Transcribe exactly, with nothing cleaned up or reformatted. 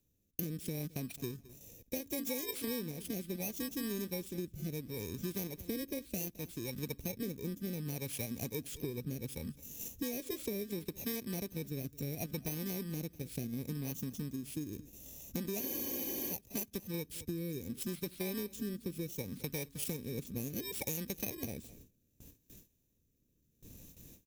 I'm Sarah Humphrey. Doctor James Loomis has the Washington University pedigree. He's on the clinical faculty of the Department of Internal Medicine at Its School of Medicine. He also serves as the current medical director of the Barnard Medical Center in Washington, D C And beyond practical experience, he's the former team physician for both the Saint Louis Rams and the Cardinals.